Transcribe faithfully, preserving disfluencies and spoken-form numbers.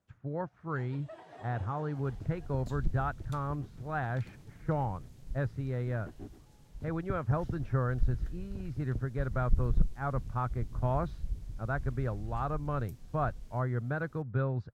for free at hollywoodtakeover.com slash Sean, S E A S. Hey, when you have health insurance, it's easy to forget about those out-of-pocket costs. Now, that could be a lot of money, but are your medical bills